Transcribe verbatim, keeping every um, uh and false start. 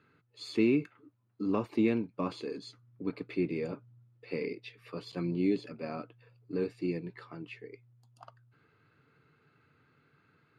See Lothian Buses Wikipedia page for some news about Lothian Country.